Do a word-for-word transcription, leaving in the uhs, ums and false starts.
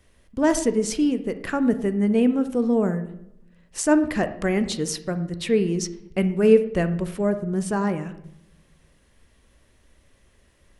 Blessed is he that cometh in the name of the Lord. Some cut branches from the trees and waved them before the Messiah.